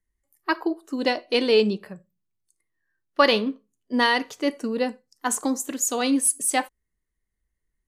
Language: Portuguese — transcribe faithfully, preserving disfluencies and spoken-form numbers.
a cultura helênica. Porém, na arquitetura, as construções se